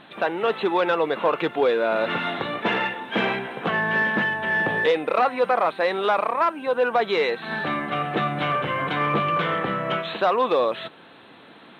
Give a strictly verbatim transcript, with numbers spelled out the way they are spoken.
Esta Nochebuena lo mejor que puedas. En Radio Tarrasa, en la radio del Vallés. Saludos.